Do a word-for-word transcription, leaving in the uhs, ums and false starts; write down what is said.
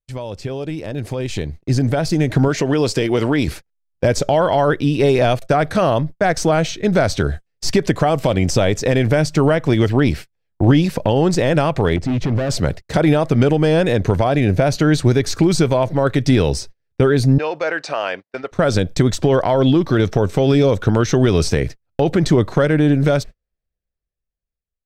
volatility and inflation is investing in commercial real estate with REEF. That's R-R-E-A-F.com backslash investor. Skip the crowdfunding sites and invest directly with REEF. REEF owns and operates each investment, cutting out the middleman and providing investors with exclusive off-market deals. There is no better time than the present to explore our lucrative portfolio of commercial real estate, open to accredited investors.